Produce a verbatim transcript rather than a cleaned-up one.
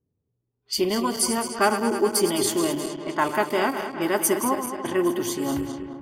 Zinegotziak kargu utzi nahi zuen, eta alkateak geratzeko erregutu zion.